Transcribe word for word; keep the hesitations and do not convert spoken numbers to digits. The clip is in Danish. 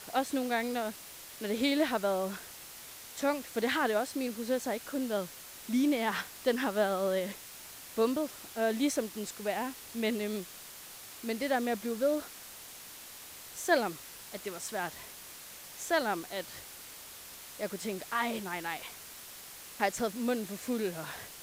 også nogle gange, når, når det hele har været tungt, for det har det også. Min proces har ikke kun været lineær. Den har været øh, bumpet, og ligesom den skulle være. Men, øh, men det der med at blive ved, selvom at det var svært, selvom at jeg kunne tænke, ej, nej, nej, har jeg taget munden for fuld, og